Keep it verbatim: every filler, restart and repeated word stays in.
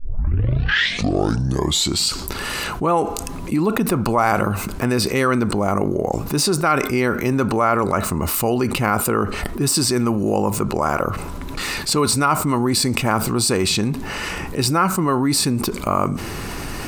Diagnosis. Well, you look at the bladder and there's air in the bladder wall. This is not air in the bladder like from a Foley catheter. This is in the wall of the bladder. So it's not from a recent catheterization. It's not from a recent uh,